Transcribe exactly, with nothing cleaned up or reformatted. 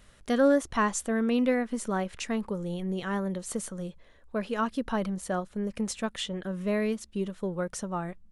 Daedalus passed the remainder of his life tranquilly in the island of Sicily, where he occupied himself in the construction of various beautiful works of art.